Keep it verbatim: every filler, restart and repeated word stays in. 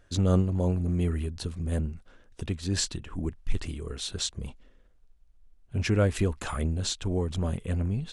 There was none among the myriads of men that existed who would pity or assist me. And should I feel kindness towards my enemies?